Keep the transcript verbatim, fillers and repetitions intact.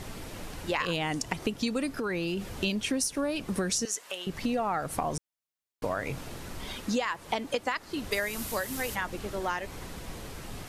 Yeah. And I think you would agree, interest rate versus A P R falls in the category. Yes, and it's actually very important right now because a lot of